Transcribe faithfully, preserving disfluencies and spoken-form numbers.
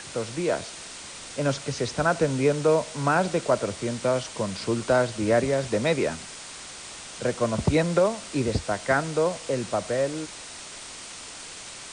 estos días, en los que se están atendiendo más de cuatrocientas consultas diarias de media, reconociendo y destacando el papel